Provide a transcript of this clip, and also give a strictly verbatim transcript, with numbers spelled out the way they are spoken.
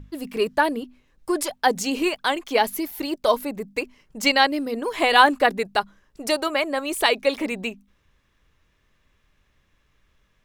ਵਿਕਰੇਤਾ ਨੇ ਕੁੱਝ ਅਜਿਹੇ ਅਣਕੀਆਸੇ ਫ੍ਰੀ ਤੋਹਫ਼ੇ ਦਿੱਤੇ ਜਿਨ੍ਹਾਂ ਨੇ ਮੈਨੂੰ ਹੈਰਾਨ ਕਰ ਦਿੱਤਾ ਜਦੋਂ ਮੈਂ ਨਵੀਂ ਸਾਈਕਲ ਖ਼ਰੀਦੀ।